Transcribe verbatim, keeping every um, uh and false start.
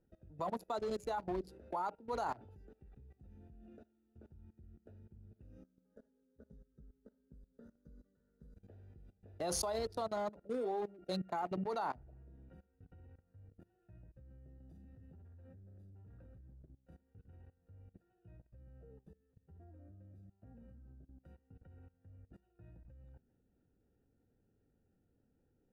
Vamos fazer esse arroz quatro buracos. É só ir adicionando um ovo em cada buraco.